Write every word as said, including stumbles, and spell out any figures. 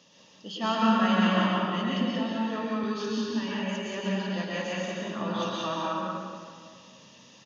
Ich habe meine Argumente dafür größtenteils während der gestrigen Aussprache.